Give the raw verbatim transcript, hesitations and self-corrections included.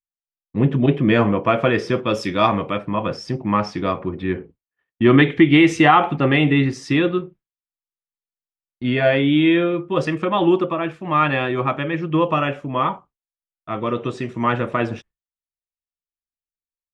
Muito, muito mesmo. Meu pai faleceu por causa de cigarro. Meu pai fumava cinco maços de cigarro por dia. E eu meio que peguei esse hábito também desde cedo. E aí, pô, sempre foi uma luta parar de fumar, né? E o rapé me ajudou a parar de fumar. Agora eu tô sem fumar já faz uns